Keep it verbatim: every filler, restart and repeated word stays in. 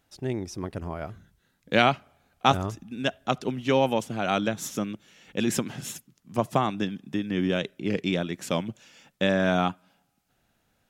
Snygg som man kan ha, ja. Ja, att, ja. att om jag var så här ledsen, eller liksom, vad fan det, det är nu jag är, är liksom, eh,